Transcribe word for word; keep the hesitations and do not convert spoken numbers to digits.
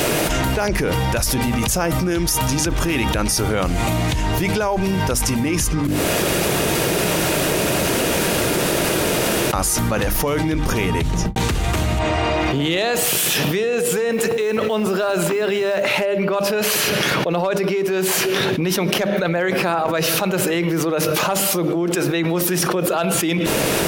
Danke, dass du dir die Zeit nimmst, diese Predigt anzuhören. Wir glauben, dass die nächsten bei der folgenden Predigt. Yes, wir sind in unserer Serie Helden Gottes und heute geht es nicht um Captain America, aber ich fand das irgendwie so, das passt so gut, deswegen musste ich es kurz anziehen.